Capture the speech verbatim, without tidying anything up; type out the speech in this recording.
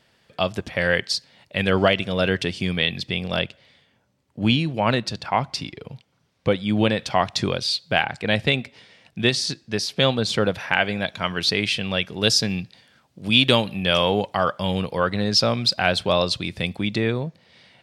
of the parrots, and they're writing a letter to humans being like, we wanted to talk to you, but you wouldn't talk to us back. And I think this this film is sort of having that conversation, like, listen, we don't know our own organisms as well as we think we do.